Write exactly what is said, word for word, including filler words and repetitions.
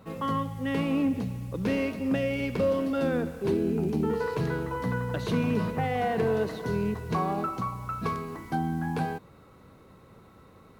aunt named Big Mabel Murphy. She had a sweetheart.